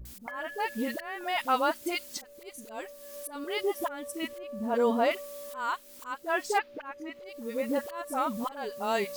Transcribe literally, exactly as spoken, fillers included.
भारतक हृदय में अवस्थित छत्तीसगढ़ समृद्ध सांस्कृतिक धरोहर आ आकर्षक प्राकृतिक विविधता सँ भरल अछि।